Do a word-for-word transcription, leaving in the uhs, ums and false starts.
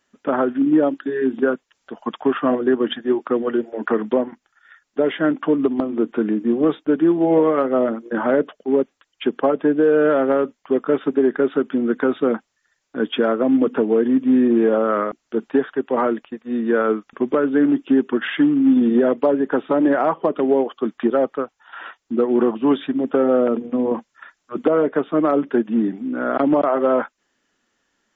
تهاجمي عملې زیات خودکش عملې به چې دی وکولې موټر بم دا شان ټول د منځه تللی دي. اوس د دې و هغه نهایت قوت چې پاتې ده هغه دوه کسه درې کسه پنځه کسه چې هغه متواري دي د تېښتې په حال کې دي یا په بعض ځایونو کې پټ شوي یا بعضې کسان یې اخواته واوښتل پیراته د اورغزو سیمو ته نو نو دغه کسان هلته دي. اما هغه